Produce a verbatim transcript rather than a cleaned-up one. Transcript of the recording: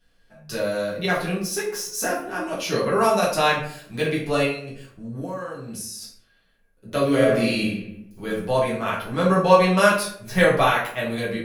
Uh, in the afternoon, six, seven, I'm not sure, but around that time, I'm going to be playing Worms W M D with Bobby and Matt. Remember Bobby and Matt? They're back, and we're going to be